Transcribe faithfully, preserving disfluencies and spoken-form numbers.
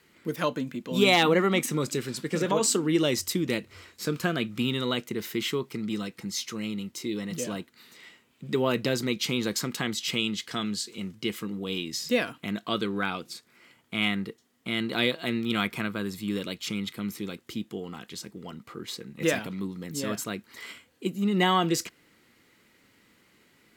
with helping people. Yeah, whatever makes the most difference. Because I've also realized too that sometimes like being an elected official can be like constraining too, and it's yeah. like, while it does make change, like sometimes change comes in different ways. Yeah. And other routes, and. And I and you know I kind of had this view that like change comes through like people, not just like one person. It's yeah. like a movement. So yeah. it's like, it, you know, now I'm just